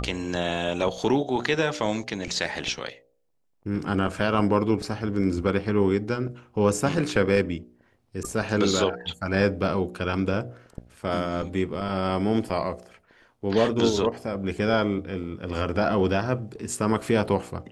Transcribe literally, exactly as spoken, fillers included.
لكن آه، لو خروج وكده فممكن الساحل شوية. مم، انا فعلا برضو الساحل بالنسبة لي حلو جدا. هو الساحل مم. شبابي، الساحل بالظبط. حفلات بقى والكلام ده، مم. فبيبقى ممتع اكتر. وبرضو بالظبط. رحت قبل كده ال- ال- الغردقة ودهب، السمك فيها تحفة.